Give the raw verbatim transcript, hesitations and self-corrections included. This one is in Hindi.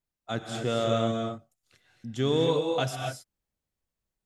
अच्छा, जो अस